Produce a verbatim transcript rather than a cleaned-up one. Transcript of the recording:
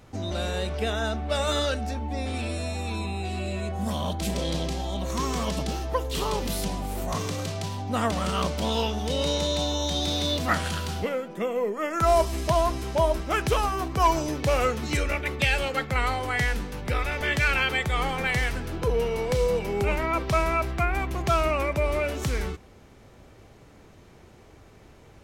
Like I'm born to be. The demon head became so far. Now I believe. We're going up, up, up, it's a movement. You know together we're glowing. Gonna be, gonna be calling. Oh, up, up, up, up, our voices.